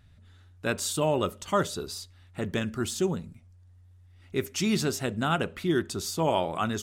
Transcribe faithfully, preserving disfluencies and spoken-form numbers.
that Saul of Tarsus had been pursuing. If Jesus had not appeared to Saul on his